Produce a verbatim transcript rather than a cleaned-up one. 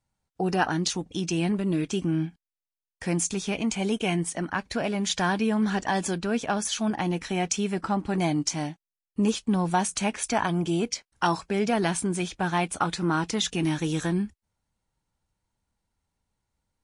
oder Anschubideen benötigen. Künstliche Intelligenz im aktuellen Stadium hat also durchaus schon eine kreative Komponente. Nicht nur was Texte angeht, auch Bilder lassen sich bereits automatisch generieren.